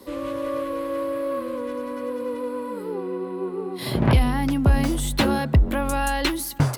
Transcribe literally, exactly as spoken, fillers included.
Я не боюсь, что опять провалюсь, ведь